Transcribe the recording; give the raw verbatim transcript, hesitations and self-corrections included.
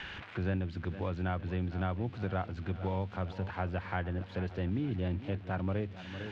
كزنب زقبوا زناب زي مزنابو كزراء زقبوا كابستة حازة حادة نب ثلاثة مليون هكتار مريض